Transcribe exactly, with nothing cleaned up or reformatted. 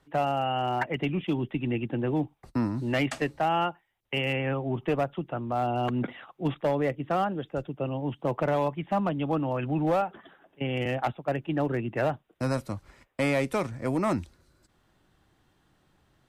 eta, eta ilusio guztikin egiten dugu. Mm. Naiz eta e, urte batzutan, ba, usta hobeak izan, beste batzutan usta okerragoak izan, baina, bueno, helburua e, azokarekin aurre egitea da. Ederto. E, Aitor, egunon?